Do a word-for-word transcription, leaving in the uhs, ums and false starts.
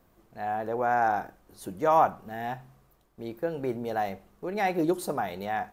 นะเรียกว่าสุดยอดนะมีเครื่องบินมีอะไรพูดง่ายคือยุคสมัยเนี้ย